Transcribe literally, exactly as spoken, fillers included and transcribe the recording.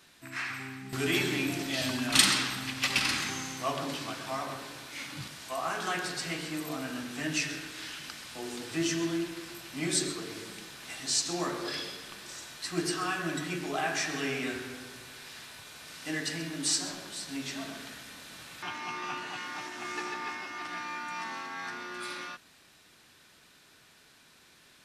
Good evening, and uh, welcome to my parlor. Well, I'd like to take you on an adventure, both visually, musically, and historically, to a time when people actually uh, entertain themselves and each other.